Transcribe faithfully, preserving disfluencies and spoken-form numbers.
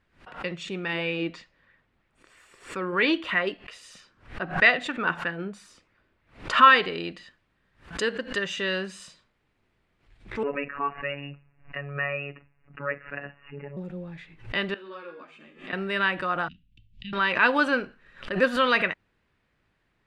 and she made three cakes, a batch of muffins, tidied, did the dishes, brought me coffee, and made breakfast. He did a load of washing. And did a load of washing. And then I got up. And like, I wasn't, like, this was only like an